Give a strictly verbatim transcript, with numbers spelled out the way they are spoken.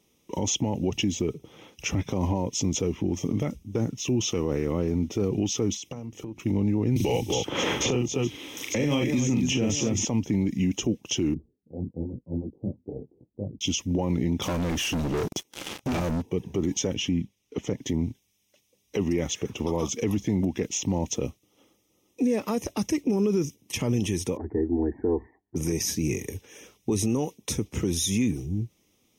our smartwatches that track our hearts and so forth. That that's also A I, and uh, also spam filtering on your inbox. So, so A I isn't just uh, something that you talk to on, on, on a chatbot. That's just one incarnation of it. Um, but but it's actually affecting every aspect of our lives. Everything will get smarter. Yeah, I, th- I think one of the challenges that I gave myself this year was not to presume